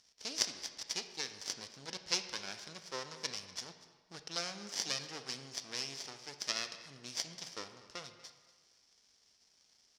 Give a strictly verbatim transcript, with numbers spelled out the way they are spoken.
Casey was a particularly smitten with a paper knife in the form of an angel, with long, slender wings raised over its head and meeting to form a point.